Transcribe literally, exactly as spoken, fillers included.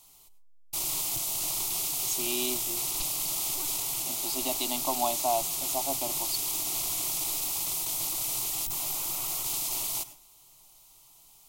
Sí, sí. Entonces ya tienen como esas, esas repercusiones.